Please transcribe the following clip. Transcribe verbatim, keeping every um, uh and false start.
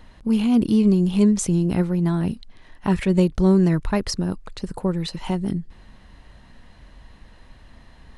We had evening hymn singing every night after they'd blown their pipe smoke to the quarters of heaven.